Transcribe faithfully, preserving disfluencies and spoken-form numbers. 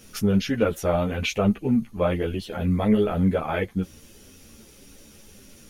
wachsenden Schülerzahlen entstand unweigerlich ein Mangel an geeigneten